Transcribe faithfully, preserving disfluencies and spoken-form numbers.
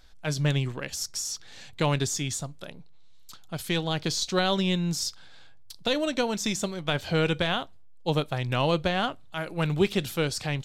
as many risks going to see something. I feel like Australians, they want to go and see something they've heard about or that they know about. I, when Wicked first came